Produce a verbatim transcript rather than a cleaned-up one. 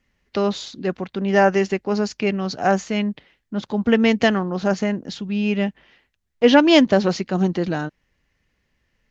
de oportunidades, de cosas que nos hacen, nos complementan o nos hacen subir herramientas, básicamente es la,